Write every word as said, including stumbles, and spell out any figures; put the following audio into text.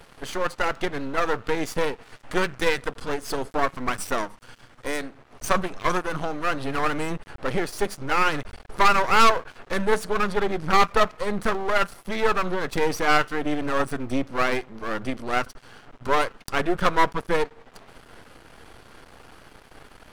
The shortstop getting another base hit. Good day at the plate so far for myself. And something other than home runs, you know what I mean? But here's six nine, final out, and this one is going to be popped up into left field. I'm going to chase after it, even though it's in deep right or deep left. But I do come up with it.